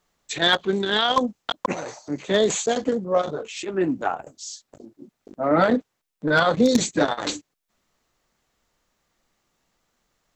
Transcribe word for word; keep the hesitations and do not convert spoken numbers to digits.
Tapping now. Okay, second brother, Shimon dies. All right? Now he's dying.